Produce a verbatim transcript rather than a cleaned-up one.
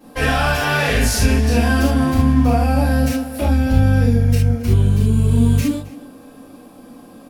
I sit down by the fire.